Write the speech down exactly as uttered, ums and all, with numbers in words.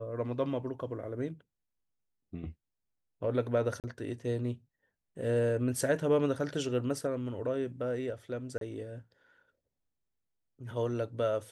رمضان مبروك ابو العالمين. مم. اقول لك بقى دخلت ايه تاني. آه، من ساعتها بقى ما دخلتش غير مثلا من قريب بقى ايه افلام زي، هقول لك بقى